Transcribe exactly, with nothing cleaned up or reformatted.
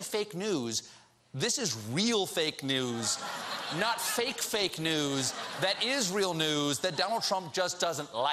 fake news. This is real fake news, not fake fake news that is real news that Donald Trump just doesn't like.